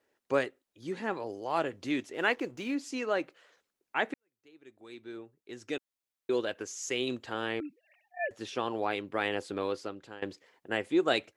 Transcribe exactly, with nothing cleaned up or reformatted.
but you have a lot of dudes. And I can, do you see, like, I feel like David Ugwoegbu is going to field at the same time as Deshaun White and Brian Asamoah sometimes. And I feel like